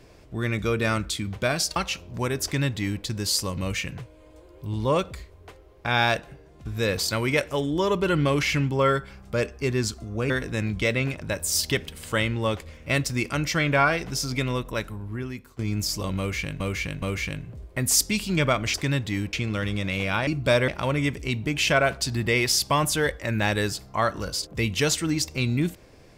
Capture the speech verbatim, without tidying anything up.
We're gonna go down to best. Watch what it's gonna do to this slow motion. Look at this. Now we get a little bit of motion blur, but it is way better than getting that skipped frame look. And to the untrained eye, this is gonna look like really clean slow motion, motion, motion. And speaking about machine gonna do machine learning and A I better, I wanna give a big shout out to today's sponsor, and that is Artlist. They just released a new